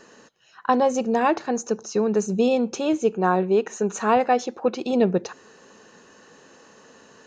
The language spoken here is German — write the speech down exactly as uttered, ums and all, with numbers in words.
An der Signaltransduktion des W N T-Signalwegs sind zahlreiche Proteine beteiligt.